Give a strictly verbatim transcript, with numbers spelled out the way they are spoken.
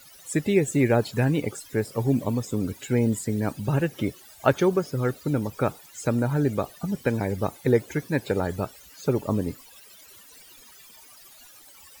City ꯑꯁꯤ Rajdhani express ꯑꯍꯨꯝ ꯑꯃꯁꯨꯡ ꯇ꯭ꯔꯦꯟꯁꯤꯡꯅ ꯚꯥꯔꯠꯀꯤ ꯑꯆꯧꯕ ꯁꯍꯔ ꯄꯨꯝꯅꯃꯛꯀ ꯁꯝꯅꯍꯜꯂꯤꯕ ꯑꯃꯠꯇ ꯉꯥꯏꯔꯕ ꯏꯂꯦꯛꯇ꯭ꯔꯤꯛꯅ ꯆꯂꯥꯏꯕ ꯁꯔꯨꯛ ꯑꯃꯅꯤ꯫